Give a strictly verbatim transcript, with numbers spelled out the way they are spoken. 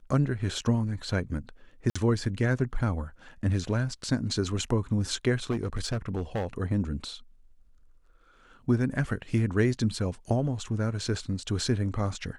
Under his strong excitement, his voice had gathered power, and his last sentences were spoken with scarcely a perceptible halt or hindrance. With an effort he had raised himself almost without assistance to a sitting posture.